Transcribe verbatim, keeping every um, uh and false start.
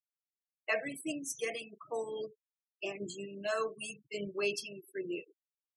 Everything's getting cold, and you know we've been waiting for you.